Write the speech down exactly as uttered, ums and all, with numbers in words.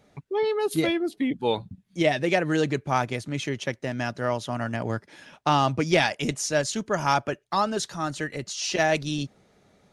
Famous, yeah. famous people. Yeah, they got a really good podcast. Make sure you check them out. They're also on our network. Um, but yeah, it's uh, super hot. But on this concert, it's Shaggy,